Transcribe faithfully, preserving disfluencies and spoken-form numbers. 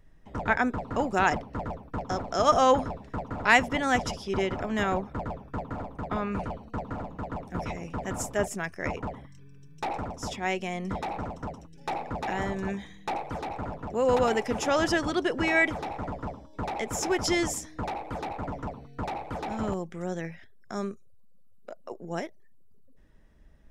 I'm... Oh, God. Uh, uh-oh. I've been electrocuted. Oh, no. Um... Okay, that's, that's not great. Let's try again. Um... Whoa, whoa, whoa. The controllers are a little bit weird. It switches. Oh, brother. Um... What?